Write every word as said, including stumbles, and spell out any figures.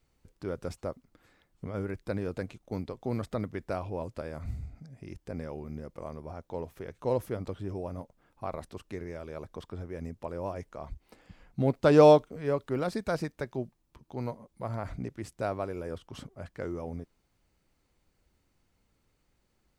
tästä. Mä yrittänyt jotenkin kunto, kunnostani pitää huolta ja hiihtänyt ja uinut ja pelannut vähän golfia. Golfi on tosi huono harrastus kirjailijalle, koska se vie niin paljon aikaa. Mutta joo, joo kyllä sitä sitten, kun, kun vähän nipistää välillä joskus ehkä yöuni.